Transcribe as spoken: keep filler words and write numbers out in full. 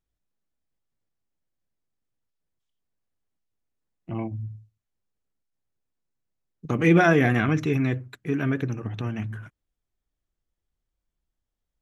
اه. طب ايه بقى يعني عملت ايه هناك؟ ايه الاماكن اللي رحتها هناك؟